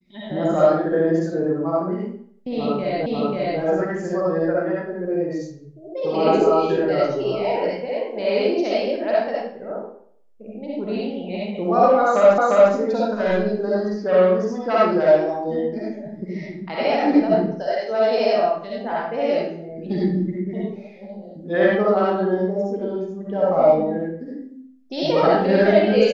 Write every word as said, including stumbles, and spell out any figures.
मैं सारी तेरी लिस्ट दे दूंगा अपनी। ठीक हाँ, है ठीक हाँ, है। ऐसा किसी को दे करके अपनी मेरी लिस्ट तुम्हारे नहीं साथ ठीक शेयर कर अच्छी दूंगा। है वैसे, मेरे लिए चाहिए तो रख सकते हो, इतनी बुरी नहीं है। तुम्हारे पास सब्सक्रिप्शन रहेगी, प्लेलिस्ट क्या होगी, इसमें क्या मिल जाएगा मुझे? अरे मतलब सर्च वाले ऑप्शंस आते हैं उसमें भी। एक दो गाने मिलेंगे उस प्लेलिस्ट में, क्या फायदा फिर? ठीक है बाकी मेरे सब्सक्रिप्शन ले